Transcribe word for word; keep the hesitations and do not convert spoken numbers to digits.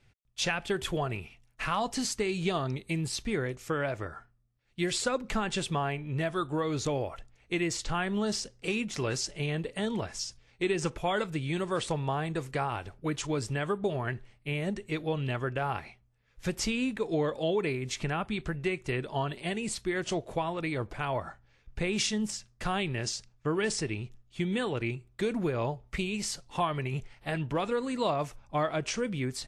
Chapter twenty. How to Stay Young in Spirit Forever. Your subconscious mind never grows old. It is timeless, ageless, and endless. It is a part of the universal mind of God, which was never born, and it will never die. Fatigue or old age cannot be predicted on any spiritual quality or power. Patience, kindness, veracity, humility, goodwill, peace, harmony, and brotherly love are attributes